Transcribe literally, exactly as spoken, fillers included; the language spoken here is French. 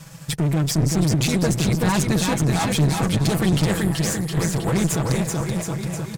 Speak up some cheapest, cheapest, fastest shipping options from different carriers with rates.